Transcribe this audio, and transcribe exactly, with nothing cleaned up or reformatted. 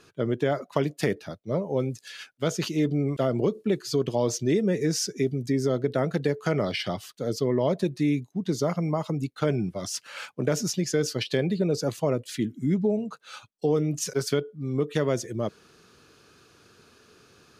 damit der Qualität hat. Ne? Und was ich eben da im Rückblick so draus nehme, ist eben dieser Gedanke der Könnerschaft. Also Leute, die gute Sachen machen, die können was. Und das ist nicht selbstverständlich und es erfordert viel Übung und es wird möglicherweise immer